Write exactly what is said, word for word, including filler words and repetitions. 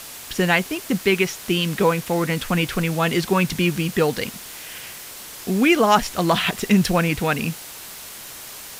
And I think the biggest theme going forward in twenty twenty-one is going to be rebuilding. We lost a lot in twenty twenty.